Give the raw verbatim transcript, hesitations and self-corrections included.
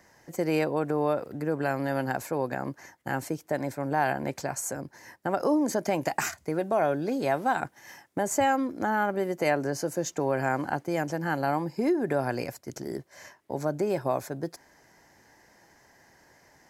till det och då grubblade han över den här frågan när han fick den ifrån läraren i klassen. När han var ung så tänkte jag, ah, det är väl bara att leva. Men sen när han har blivit äldre så förstår han att det egentligen handlar om hur du har levt ditt liv och vad det har för betydelse.